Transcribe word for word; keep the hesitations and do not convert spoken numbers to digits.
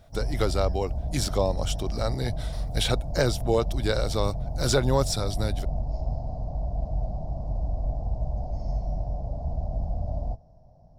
De igazából izgalmas tud lenni, és hát ez volt ugye ez a ezernyolcszáznegyven.